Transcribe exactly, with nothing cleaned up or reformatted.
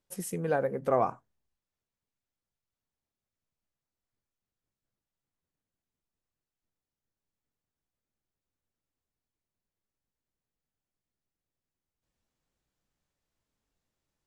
así similar en el trabajo.